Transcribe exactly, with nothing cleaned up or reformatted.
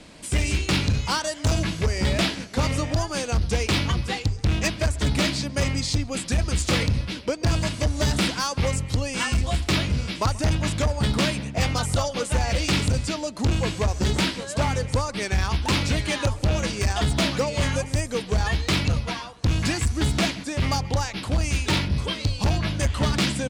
See, out of nowhere comes a woman I'm dating. I'm dating. Investigation, maybe she was demonstrating, but nevertheless I was pleased. I was pleased. My day was going great and my soul was at ease until a group of brothers started bugging out, drinking the forty ounce, going the nigga route, disrespecting my black queen, holding their crotches in